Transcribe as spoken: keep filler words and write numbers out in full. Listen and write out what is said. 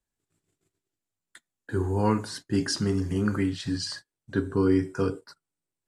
The world speaks many languages, the boy thought.